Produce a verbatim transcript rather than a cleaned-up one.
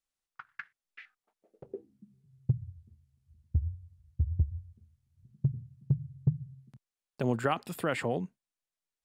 Then we'll drop the threshold.